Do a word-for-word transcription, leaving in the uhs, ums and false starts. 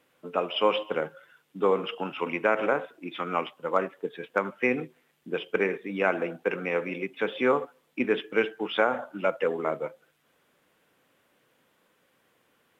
del sostre, doncs consolidar-les, i són els treballs que s'estan fent. Després hi ha la impermeabilització i després posar la teulada.